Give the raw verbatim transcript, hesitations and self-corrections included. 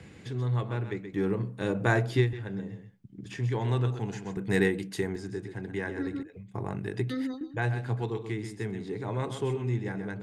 Şundan haber bekliyorum. Ee, belki hani çünkü onunla da konuşmadık nereye gideceğimizi dedik. Hani bir Hı yerlere hı. gidelim falan Hı dedik. hı. Belki Kapadokya istemeyecek ama sorun değil yani ben